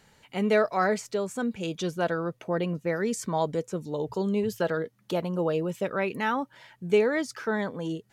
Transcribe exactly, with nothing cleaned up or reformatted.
And there are still some pages that are reporting very small bits of local news that are getting away with it right now. There is currently